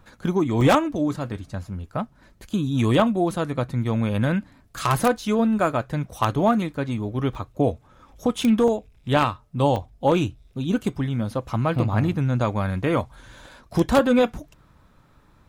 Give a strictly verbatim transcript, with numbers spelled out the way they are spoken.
그리고 요양보호사들 있지 않습니까? 특히 이 요양보호사들 같은 경우에는 가사 지원과 같은 과도한 일까지 요구를 받고 호칭도 야, 너, 어이 이렇게 불리면서 반말도 음. 많이 듣는다고 하는데요. 구타 등의 폭